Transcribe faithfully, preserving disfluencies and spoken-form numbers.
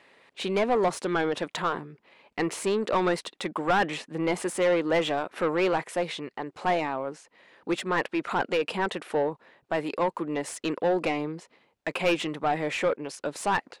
She never lost a moment of time, and seemed almost to grudge the necessary leisure for relaxation and play hours, which might be partly accounted for by the awkwardness in all games, occasioned by her shortness of sight.